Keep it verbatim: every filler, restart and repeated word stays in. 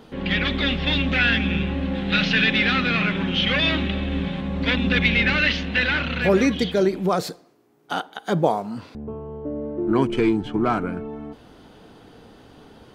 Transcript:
Que no confundan la serenidad de la revolución con debilidades de la revolución. Politically it was a, a bomb. Noche insular.